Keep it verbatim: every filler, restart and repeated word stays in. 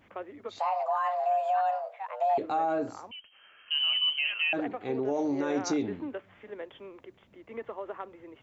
quasi über... As and Wong nineteen. Wissen, dass es viele Menschen gibt, die Dinge zu Hause haben, die sie nicht